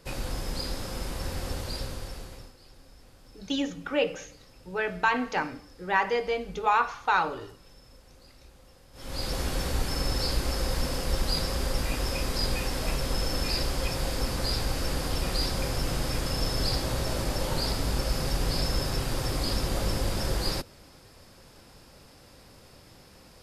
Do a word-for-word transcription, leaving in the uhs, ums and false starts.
These grigs were bantam rather than dwarf fowl.